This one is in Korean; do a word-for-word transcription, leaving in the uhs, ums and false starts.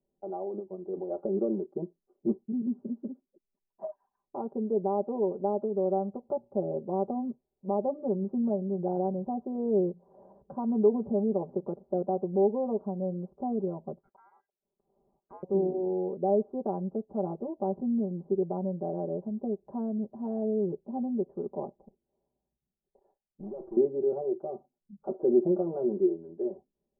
다 나오는 건데 뭐 약간 이런 느낌? 아 근데 나도 나도 너랑 똑같아. 맛없 맛없는 음식만 있는 나라는 사실 가면 너무 재미가 없을 것 같아. 나도 먹으러 가는 스타일이어가지고. 음. 나도 날씨가 안 좋더라도 맛있는 음식이 많은 나라를 선택한 할 하는 게 좋을 것 같아. 네가 그 얘기를 하니까 갑자기 생각나는 게 있는데